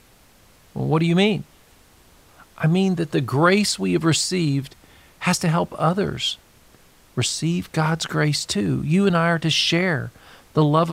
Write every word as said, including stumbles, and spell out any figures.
Well, what do you mean? I mean that the grace we have received has to help others receive God's grace too. You and I are to share the love